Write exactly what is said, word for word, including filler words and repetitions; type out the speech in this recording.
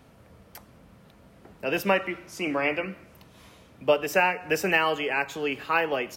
Now this might be, seem random, but this, act, this analogy actually highlights